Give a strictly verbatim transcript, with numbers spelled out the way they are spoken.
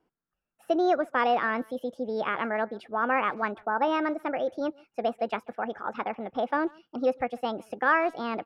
Sidney was spotted on C C T V at a Myrtle Beach Walmart at one twelve a m on December eighteenth, so basically just before he called Heather from the payphone, and he was purchasing cigars and